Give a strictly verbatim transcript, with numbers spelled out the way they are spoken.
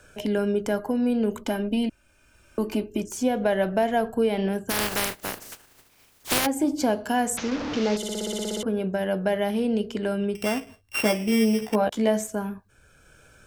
kilomita kumi nukta mbili ukipitia barabara kuu ya Northern Bypass. Kiasi cha kasi kinachochukuliwa kwenye barabara hii ni kilomita sabini kwa kila saa.